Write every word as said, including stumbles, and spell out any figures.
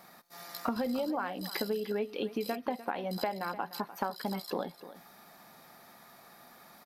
O hynny ymlaen, cyfeiriwyd ei diddordebau yn bennaf at atal cenhedlu.